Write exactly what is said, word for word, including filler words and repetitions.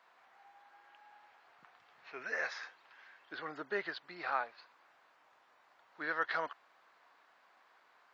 So this is one of the biggest beehives we've ever come across.